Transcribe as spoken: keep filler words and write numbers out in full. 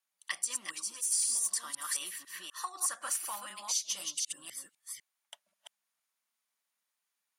A dim-witted, small-time thief holds up a foreign exchange bill.